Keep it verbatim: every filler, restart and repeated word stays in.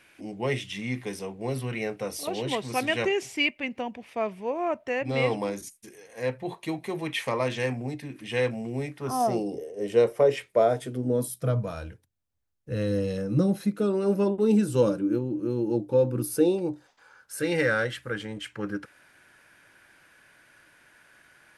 algumas dicas, algumas Oxe, orientações que moço, só você me já. antecipa então, por favor, até Não, mesmo. mas é porque o que eu vou te falar já é muito, já é muito Ah, assim, já faz parte do nosso trabalho. É, não fica, é um valor irrisório. Eu, eu, eu cobro cem cem reais para a gente poder